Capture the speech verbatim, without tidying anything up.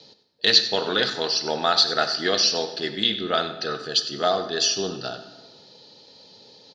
Es por lejos lo más gracioso que vi durante el Festival de Sundance.